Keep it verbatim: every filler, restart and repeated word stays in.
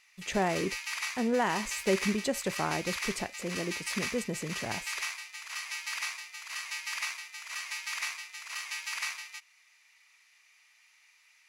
of trade unless they can be justified as protecting a legitimate business interest.